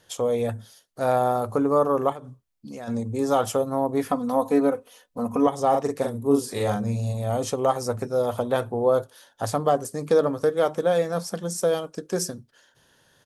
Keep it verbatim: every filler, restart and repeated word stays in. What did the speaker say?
شوية. آه كل مرة الواحد يعني بيزعل شوية إن هو بيفهم إن هو كبر، وإن كل لحظة عادي كانت جزء. يعني عيش اللحظة كده، خليها جواك، عشان بعد سنين كده لما ترجع تلاقي نفسك لسه يعني بتبتسم.